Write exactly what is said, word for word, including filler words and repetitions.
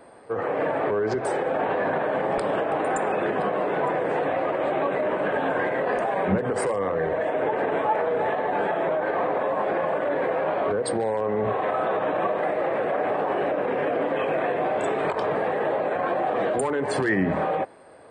Where is it? Magnify. That's one. One and three.